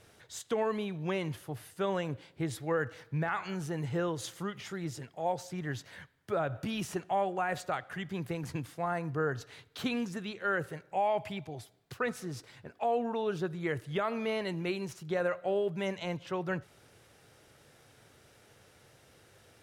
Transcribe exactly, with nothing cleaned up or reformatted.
Stormy wind fulfilling his word, mountains and hills, fruit trees and all cedars, uh, beasts and all livestock, creeping things and flying birds, kings of the earth and all peoples, princes and all rulers of the earth, young men and maidens together, old men and children.